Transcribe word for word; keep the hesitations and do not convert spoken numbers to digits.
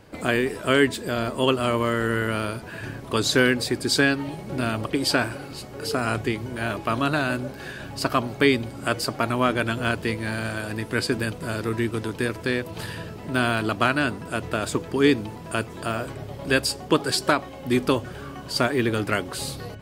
I urge uh, all our uh, concerned citizen na makiisa sa ating uh, pamahalaan, sa campaign at sa panawagan ng ating uh, ni President uh, Rodrigo Duterte na labanan at uh, sugpuin at uh, let's put a stop dito sa illegal drugs.